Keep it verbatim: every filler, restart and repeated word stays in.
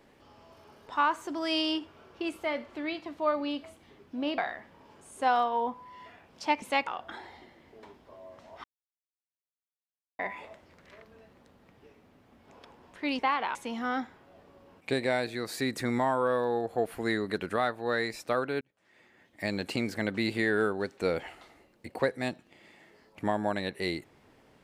Possibly, he said three to four weeks, maybe. So check this out. Pretty fat out, see, huh? Okay guys, you'll see tomorrow, hopefully we'll get the driveway started and the team's gonna be here with the equipment tomorrow morning at eight.